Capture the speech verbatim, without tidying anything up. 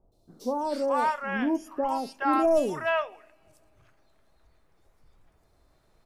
Soare lupta cu răul.